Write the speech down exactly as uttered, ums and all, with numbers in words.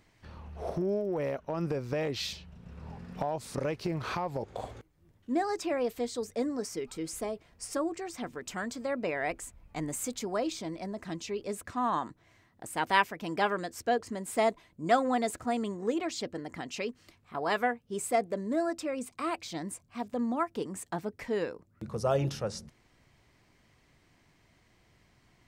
who were on the verge of wreaking havoc. Military officials in Lesotho say soldiers have returned to their barracks and the situation in the country is calm. A South African government spokesman said no one is claiming leadership in the country. However, he said the military's actions have the markings of a coup. Because our interest